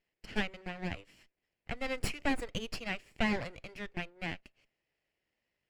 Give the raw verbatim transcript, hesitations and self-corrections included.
time in my life. And then in two thousand eighteen, I fell and injured my neck.